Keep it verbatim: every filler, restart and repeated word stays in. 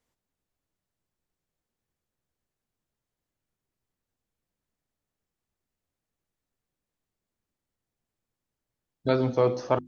لازم تقعد تتفرج